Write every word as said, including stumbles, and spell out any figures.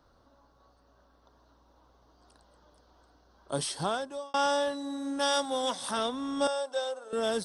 أشهد أن محمد رسول